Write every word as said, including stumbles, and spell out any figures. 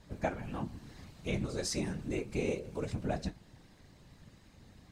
Carmen, ¿no? Eh, nos decían de que, por ejemplo, la